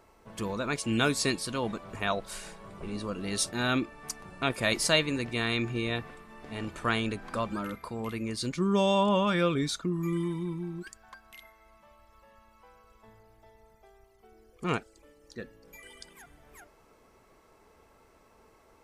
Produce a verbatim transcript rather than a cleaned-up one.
door. That makes no sense at all, but hell, it is what it is. Um, okay, saving the game here, and praying to God my recording isn't royally screwed. Alright, good.